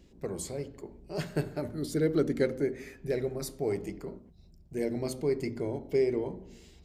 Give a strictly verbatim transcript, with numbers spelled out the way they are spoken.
prosaico. Me gustaría platicarte de algo más poético, de algo más poético, pero